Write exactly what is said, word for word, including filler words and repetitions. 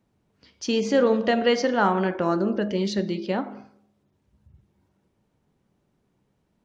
Cheese room ടെമ്പറേച്ചറിലാവണം കേട്ടോ, അതും പ്രത്യേകം ശ്രദ്ധിക്കുക.